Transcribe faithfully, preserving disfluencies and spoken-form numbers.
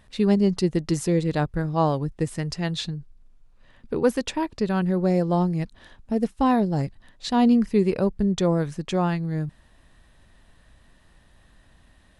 She went into the deserted upper hall with this intention, but was attracted on her way along it by the firelight shining through the open door of the drawing-room.